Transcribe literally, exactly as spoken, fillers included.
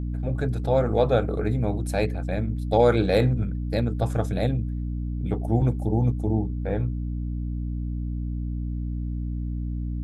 ممكن تطور الوضع اللي اوريدي موجود ساعتها، فاهم؟ تطور العلم، تعمل طفرة في العلم لقرون القرون القرون، فاهم؟